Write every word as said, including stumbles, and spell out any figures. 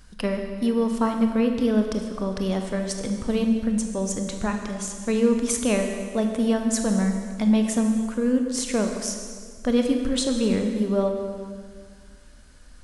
Okay. You will find a great deal of difficulty at first in putting principles into practice, for you will be scared, like the young swimmer, and make some crude strokes. But if you persevere, you will